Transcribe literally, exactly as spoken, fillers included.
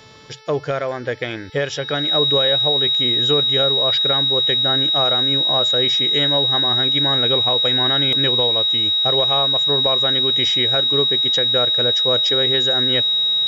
ئەو کاراوان دەکەین. هێرشەکانی ئەو دوایە هەوڵێکی زۆر دیار و ئاشکران بۆ تێکدانی ئارامی و ئاسایشی ئێمە و هەماهەنگیمان لەگەڵ هاوپەیمانانی نێودەوڵەتی. هەروەها مەسرور بارزانی گوتیشی هەر گرۆپێکی چەکدار کە لە چوارچێوەی هێزە ئەمنیە